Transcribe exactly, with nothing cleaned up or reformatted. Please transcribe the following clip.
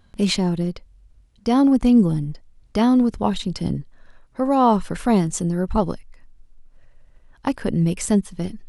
they shouted. Down with England! Down with Washington! Hurrah for France and the Republic! I couldn't make sense of it.